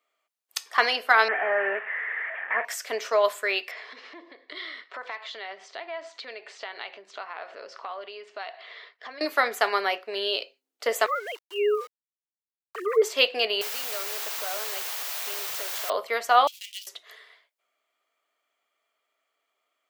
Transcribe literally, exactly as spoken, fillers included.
Coming from a ex-control freak, perfectionist, I guess to an extent I can still have those qualities, but coming from someone like me to someone like you, just taking it easy and going with the flow and like being so chill with yourself, just